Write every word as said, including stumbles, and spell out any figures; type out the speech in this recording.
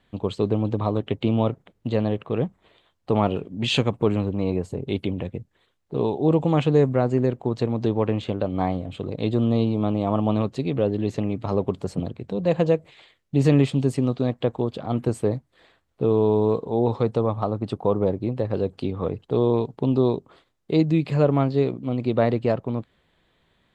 করছে, ওদের মধ্যে ভালো একটা টিম ওয়ার্ক জেনারেট করে তোমার বিশ্বকাপ পর্যন্ত নিয়ে গেছে এই টিমটাকে। তো ওরকম আসলে ব্রাজিলের কোচের মধ্যে ওই পটেনশিয়ালটা নাই আসলে, এই জন্যই মানে আমার মনে হচ্ছে কি ব্রাজিল রিসেন্টলি ভালো করতেছে না আর কি। তো দেখা যাক, রিসেন্টলি শুনতেছি নতুন একটা কোচ আনতেছে, তো ও হয়তো বা ভালো কিছু করবে আর কি, দেখা যাক কি হয়। তো বন্ধু, এই দুই খেলার মাঝে মানে কি বাইরে কি আর কোনো